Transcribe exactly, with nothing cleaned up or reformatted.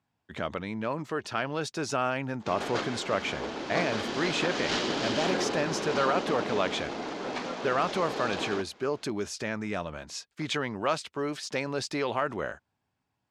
Company known for timeless design and thoughtful construction and free shipping, and that extends to their outdoor collection. Their outdoor furniture is built to withstand the elements, featuring rust-proof stainless steel hardware,